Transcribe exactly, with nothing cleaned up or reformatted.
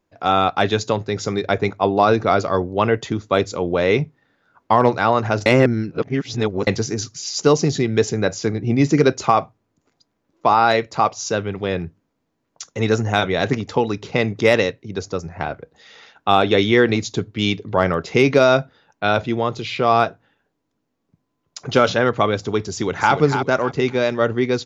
Uh, I just don't think somebody. I think a lot of guys are one or two fights away. Arnold Allen has and just is still seems to be missing that signal. He needs to get a top five, top seven win, and he doesn't have it yet. I think he totally can get it. He just doesn't have it. Uh, Yair needs to beat Brian Ortega uh, if he wants a shot. Josh Emmett probably has to wait to see what happens what with that Ortega and Rodriguez